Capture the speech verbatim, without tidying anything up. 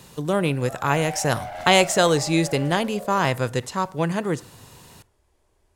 Learning with I X L. I X L is used in ninety-five of the top one hundred